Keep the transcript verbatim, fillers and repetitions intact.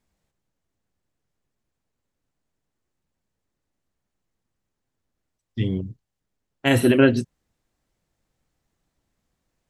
Sim. É, você lembra de.